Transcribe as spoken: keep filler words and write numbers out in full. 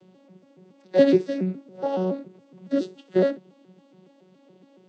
Anything, um, just, uh,